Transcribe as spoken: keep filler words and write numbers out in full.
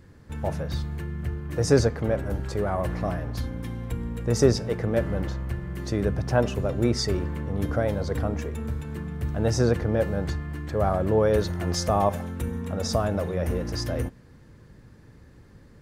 office. This is a commitment to our clients. This is a commitment to the potential that we see in Ukraine as a country. And this is a commitment to our lawyers and staff, and a sign that we are here to stay.